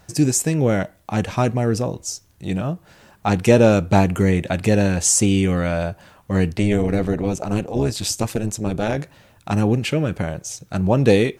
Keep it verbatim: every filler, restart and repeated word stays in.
do this thing where I'd hide my results, you know? I'd get a bad grade, I'd get a C or a or a D or whatever it was, and I'd always just stuff it into my bag and I wouldn't show my parents. And one day